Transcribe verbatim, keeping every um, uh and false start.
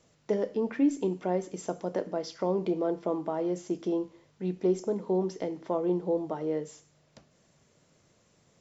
The increase in price is supported by strong demand from buyers seeking replacement homes and foreign home buyers.